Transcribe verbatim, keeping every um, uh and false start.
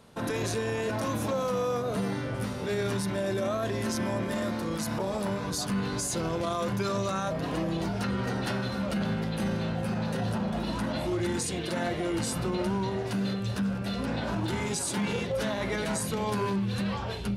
Não tem jeito, flor, meus melhores momentos bons são ao teu lado. Por isso entregue eu estou, por isso entregue eu estou.